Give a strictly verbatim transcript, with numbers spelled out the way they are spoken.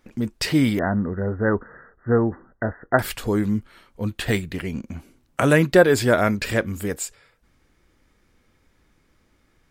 mit Tee an oder so, so es auftäuben und Tee trinken. Allein das ist ja ein Treppenwitz.